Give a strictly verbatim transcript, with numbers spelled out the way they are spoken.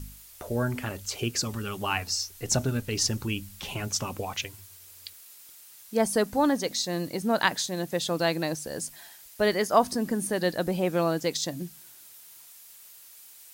porn kind of takes over their lives. It's something that they simply can't stop watching. Yes, so porn addiction is not actually an official diagnosis, but it is often considered a behavioral addiction.